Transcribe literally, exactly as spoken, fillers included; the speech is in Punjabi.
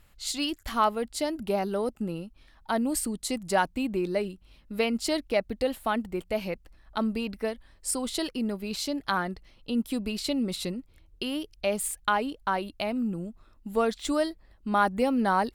ਸ਼੍ਰੀ ਥਾਵਰਚੰਦ ਗਹਿਲੋਤ ਨੇ ਅਨੁਸੂਚਿਤ ਜਾਤੀ ਦੇ ਲਈ ਵੈਂਚਰ ਕੈਪੀਟਲ ਫੰਡ ਦੇ ਤਹਿਤ Ambedkar social innovation and incubation mission A S I I M ਨੂੰ ਵਰਚੁਅਲ ਮਾਧਿਅਮ ਨਾਲ